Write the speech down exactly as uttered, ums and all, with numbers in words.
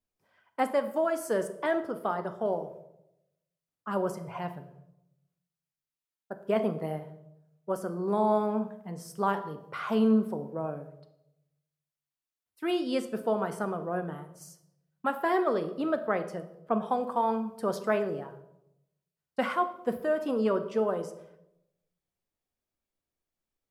as their voices amplified the whole. I was in heaven. But getting there was a long and slightly painful road. Three years before my summer romance, my family immigrated from Hong Kong to Australia to help the thirteen-year-old Joyce